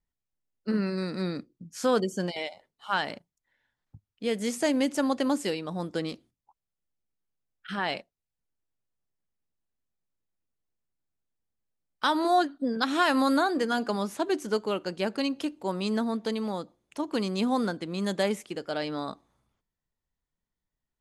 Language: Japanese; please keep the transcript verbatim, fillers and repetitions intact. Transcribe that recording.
うんうんうん。そうですね。はい。いや、実際めっちゃモテますよ、今、本当に。はい。あ、もう、はい、もうなんでなんかもう差別どころか逆に結構みんな本当にもう、特に日本なんてみんな大好きだから今。